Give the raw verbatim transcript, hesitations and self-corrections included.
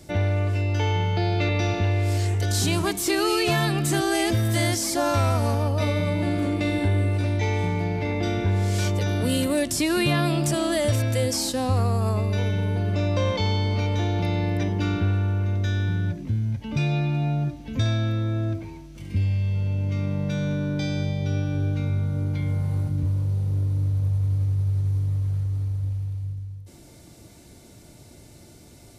that you were too young to live this old, that we were too young to live this old.